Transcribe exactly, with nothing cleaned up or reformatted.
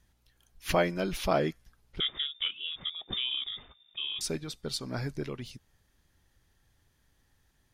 Final Fight reclutaría a Santana, todos ellos personajes del original.